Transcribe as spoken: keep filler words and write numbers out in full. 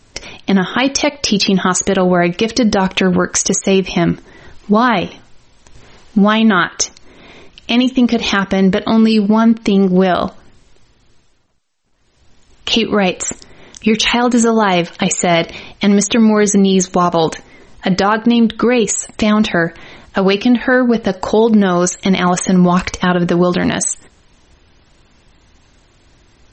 in a high-tech teaching hospital where a gifted doctor works to save him. Why? Why not? Anything could happen, but only one thing will. Kate writes, "Your child is alive," I said, and Mister Moore's knees wobbled. A dog named Grace found her, awakened her with a cold nose, and Allison walked out of the wilderness.